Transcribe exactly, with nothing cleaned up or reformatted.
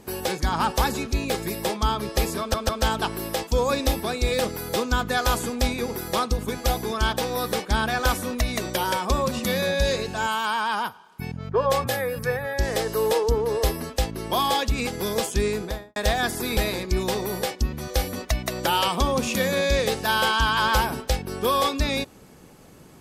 Três garrafas de vinho, ficou mal intencionando nada. Foi no banheiro, do nada ela sumiu. Quando fui procurar com outro cara, ela sumiu. Tá rocheda, tô nem vendo. Pode, você merece prêmio. Tá rocheda, tô nem